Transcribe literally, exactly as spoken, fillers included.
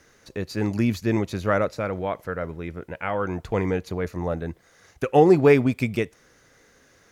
It's in Leavesden, which is right outside of Watford, I believe, an hour and twenty minutes away from London. The only way we could get